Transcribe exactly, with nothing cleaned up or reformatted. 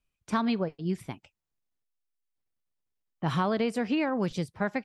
Tell me what you think. The holidays are here, which is perfect